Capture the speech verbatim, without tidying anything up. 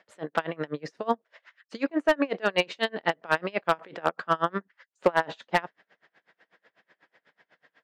and finding them useful. So you can send me a donation at buymeacoffee.com slash cap